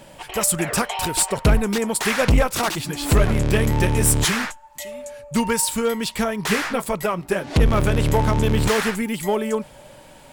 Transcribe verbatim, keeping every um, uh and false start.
dass du den Takt triffst. Doch deine Memos, Digga, die ertrag ich nicht. Freddy denkt, der ist G. Du bist für mich kein Gegner, verdammt, denn immer wenn ich Bock hab, nehm ich Leute wie dich, Wolli und